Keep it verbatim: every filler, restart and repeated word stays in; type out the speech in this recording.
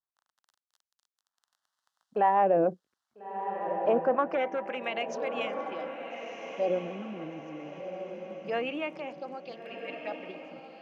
Claro. Es como que tu primera experiencia. Pero no, no, no, no, no. Yo diría que es como que el primer capricho.